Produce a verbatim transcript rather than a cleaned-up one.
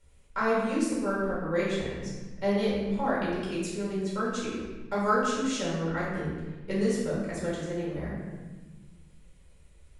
I've used the word preparations, and it in part indicates Fielding's virtue, a virtue shown, I think, in this book as much as anywhere.